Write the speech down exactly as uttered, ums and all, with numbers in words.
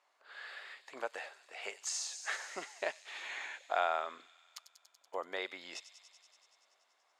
Think about the, the hits. um, or maybe you